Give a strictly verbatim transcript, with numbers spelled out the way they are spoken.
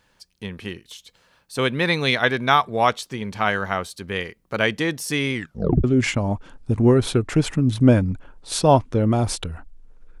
impeached. So admittingly, I did not watch the entire House debate, but I did see Luchon that were Sir Tristram's men sought their master.